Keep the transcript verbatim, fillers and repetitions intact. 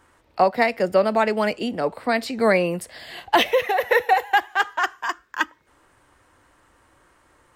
Okay? Because don't nobody want to eat no crunchy greens.